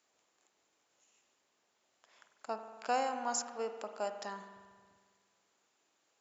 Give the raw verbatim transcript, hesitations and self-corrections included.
какая москвы по кота